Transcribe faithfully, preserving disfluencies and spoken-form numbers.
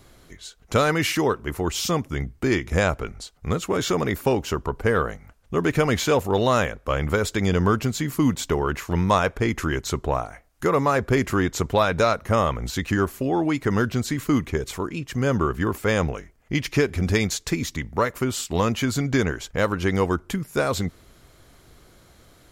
Time is short before something big happens, and that's why so many folks are preparing. They're becoming self-reliant by investing in emergency food storage from My Patriot Supply. Go to my patriot supply dot com and secure four-week emergency food kits for each member of your family. Each kit contains tasty breakfasts, lunches, and dinners, averaging over two thousand